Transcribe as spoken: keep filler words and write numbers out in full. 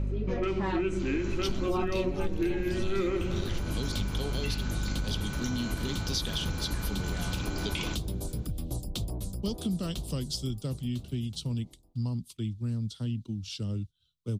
Host and co-host as we bring you great discussions from around the globe. Welcome back, folks, to the W P Tonic Monthly Roundtable Show, where